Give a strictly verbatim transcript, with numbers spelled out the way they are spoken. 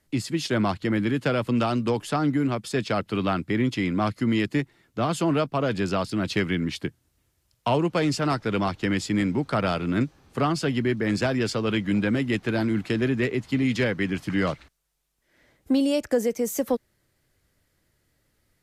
İsviçre mahkemeleri tarafından doksan gün hapise çarptırılan Perinçek'in mahkumiyeti daha sonra para cezasına çevrilmişti. Avrupa İnsan Hakları Mahkemesi'nin bu kararının Fransa gibi benzer yasaları gündeme getiren ülkeleri de etkileyeceği belirtiliyor. Milliyet gazetesi